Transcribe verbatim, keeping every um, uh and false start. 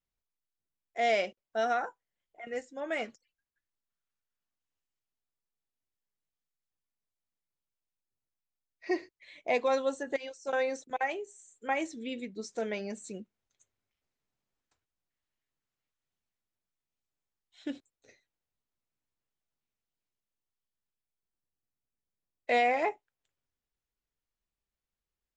É, aham, é nesse momento. É quando você tem os sonhos mais, mais vívidos também, assim. É,